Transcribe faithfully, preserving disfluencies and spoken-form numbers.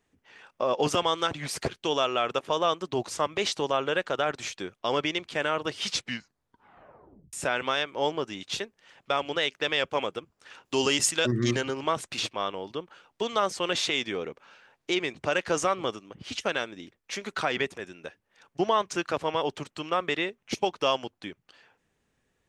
Ee, O zamanlar yüz kırk dolarlarda falandı, doksan beş dolarlara kadar düştü. Ama benim kenarda hiç büyük sermayem olmadığı için ben buna ekleme yapamadım. Dolayısıyla Hı hı. inanılmaz pişman oldum. Bundan sonra şey diyorum. Emin, para kazanmadın mı? Hiç önemli değil. Çünkü kaybetmedin de. Bu mantığı kafama oturttuğumdan beri çok daha mutluyum.